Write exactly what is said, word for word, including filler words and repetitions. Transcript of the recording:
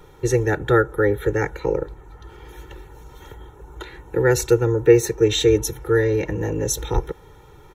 using that dark gray for that color. The rest of them are basically shades of gray and then this pop.